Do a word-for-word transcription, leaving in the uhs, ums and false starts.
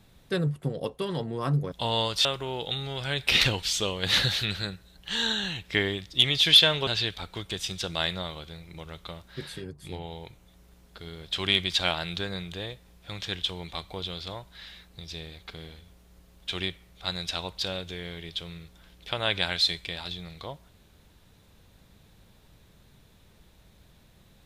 그때는 보통 어떤 업무 하는 거예요? 어, 진짜로 업무할 게 없어. 왜냐면은, 그, 이미 출시한 거 사실 바꿀 게 진짜 마이너하거든. 뭐랄까, 그치, 그치. 뭐, 그, 조립이 잘 안 되는데, 형태를 조금 바꿔줘서, 이제 그, 조립하는 작업자들이 좀 편하게 할 수 있게 해주는 거?